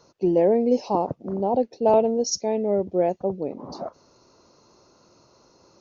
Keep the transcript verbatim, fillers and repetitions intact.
Glaringly hot, not a cloud in the sky nor a breath of wind.